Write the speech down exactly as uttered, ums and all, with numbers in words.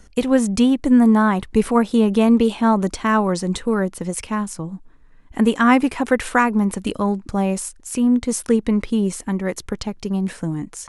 It was deep in the night before he again beheld the towers and turrets of his castle, and the ivy-covered fragments of the old place seemed to sleep in peace under its protecting influence.